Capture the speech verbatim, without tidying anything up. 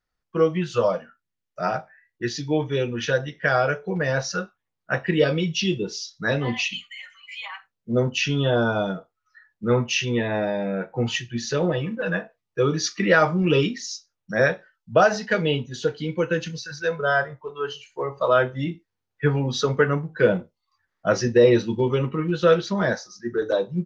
provisório, tá? Esse governo já de cara começa a criar medidas, né? Não tinha, não tinha, não tinha Constituição ainda, né? Então eles criavam leis, né? Basicamente, isso aqui é importante vocês lembrarem quando a gente for falar de Revolução Pernambucana. As ideias do governo provisório são essas: liberdade de